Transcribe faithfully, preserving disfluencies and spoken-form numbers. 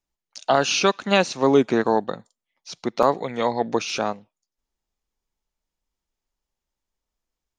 — А що князь Великий робе? — спитав у нього Бощан.